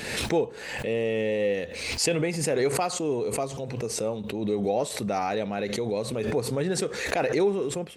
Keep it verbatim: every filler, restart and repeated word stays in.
Pô, é... sendo bem sincero, eu faço, eu faço computação, tudo, eu gosto da área, uma área que eu gosto, mas, pô, imagina se eu... Cara, eu sou uma